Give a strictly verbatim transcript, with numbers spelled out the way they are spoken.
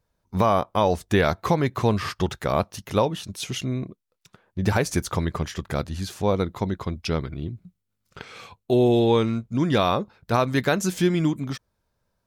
war auf der Comic-Con Stuttgart, die glaube ich inzwischen, nee, die heißt jetzt Comic-Con Stuttgart, die hieß vorher dann Comic-Con Germany. Und nun ja, da haben wir ganze vier Minuten gesprochen.